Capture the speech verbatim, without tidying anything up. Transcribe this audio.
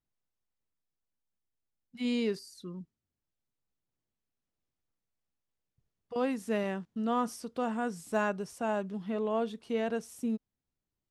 Isso. Pois é. Nossa, eu tô arrasada, sabe? Um relógio que era assim.